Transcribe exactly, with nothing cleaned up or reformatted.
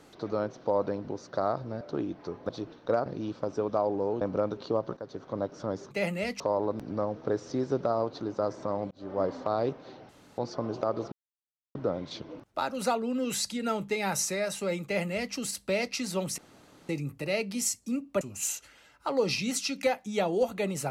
Estudantes podem buscar, né, gratuito, e fazer o download. Lembrando que o aplicativo Conexão Internet Escola não precisa da utilização de Wi-Fi, consome os dados do estudante. Para os alunos que não têm acesso à internet, os pets vão ser entregues impressos. A logística e a organização